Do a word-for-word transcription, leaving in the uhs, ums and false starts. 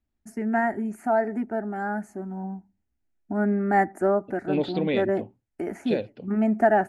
Sì, me- i soldi per me sono un mezzo per Uno raggiungere, strumento, eh, sì, certo. mi interessa